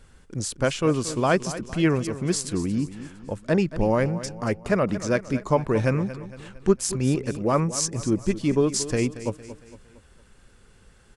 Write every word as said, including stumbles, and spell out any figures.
especially the slightest appearance of mystery, of any point I cannot exactly comprehend, puts me at once into a pitiable state of